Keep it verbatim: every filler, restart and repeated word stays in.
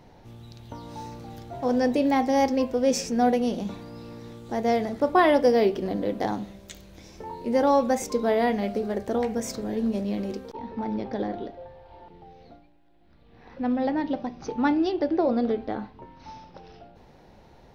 ഒന്നും തിന്നാത്ത കാരണം ഇപ്പോൾ വിശന്ന് തുടങ്ങി. അപ്പം അതാണ്. ഇപ്പോൾ പഴമൊക്കെ കഴിക്കുന്നുണ്ട് കേട്ടോ. ഇത് റോബസ്റ്റ് പഴമാണ് കേട്ടോ. ഇവിടുത്തെ റോബസ്റ്റ് പഴം ഇങ്ങനെയാണ് ഇരിക്കുക, മഞ്ഞ കളറിൽ. നമ്മളുടെ നാട്ടിലെ പച്ച മഞ്ഞ ഉണ്ടെന്ന് തോന്നുന്നുണ്ട് കേട്ടോ.